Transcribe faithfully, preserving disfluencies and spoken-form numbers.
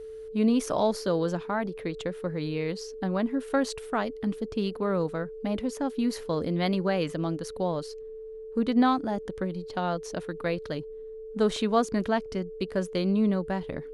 Eunice also was a hardy creature for her years, and when her first fright and fatigue were over, made herself useful in many ways among the squaws, who did not let the pretty child suffer greatly, though she was neglected because they knew no better.